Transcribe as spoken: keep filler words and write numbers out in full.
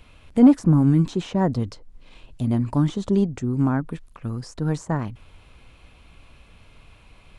The next moment she shuddered and unconsciously drew Margaret close to her side.